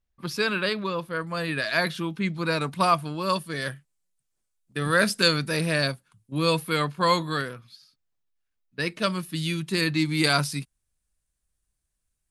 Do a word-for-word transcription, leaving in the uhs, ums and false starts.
percent of their welfare money to actual people that apply for welfare. The rest of it, they have welfare programs. They coming for you, Ted DiBiase.